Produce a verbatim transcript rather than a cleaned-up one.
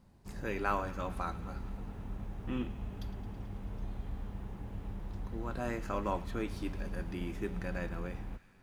เคยเล่าให้เขาฟังปะอืมกูว่าถ้าให้เขาลองช่วยคิดอาจจะดีขึ้นก็ได้นะเว้ย